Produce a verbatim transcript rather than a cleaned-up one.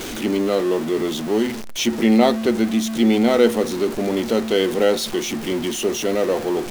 criminalilor de război și prin acte de discriminare față de comunitatea evrească și prin distorsionarea Holocaustului.